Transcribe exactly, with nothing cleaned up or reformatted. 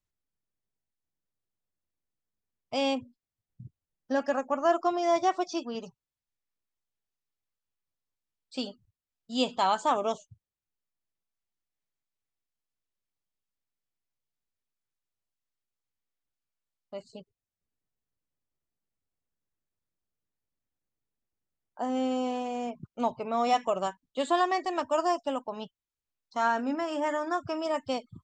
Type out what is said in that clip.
Eh, lo que recuerdo haber comido allá fue chigüire, sí, y estaba sabroso. Pues sí. Eh, no, que me voy a acordar. Yo solamente me acuerdo de que lo comí. O sea, a mí me dijeron, no, que mira, que